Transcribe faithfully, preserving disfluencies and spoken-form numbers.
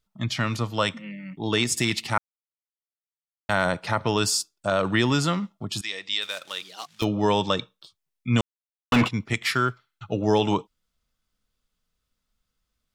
in terms of like mm. late stage cap- uh, capitalist uh, realism, which is the idea that like yep. the world, like no one can picture a world with